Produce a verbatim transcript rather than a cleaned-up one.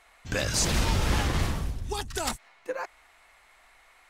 Best. What the f did I?